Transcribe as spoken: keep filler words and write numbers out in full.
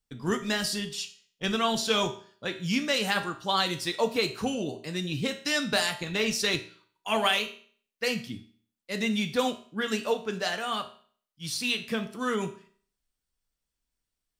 a group message, and then also, like, you may have replied and say, okay, cool, and then you hit them back and they say, all right, thank you. And then you don't really open that up. You see it come through,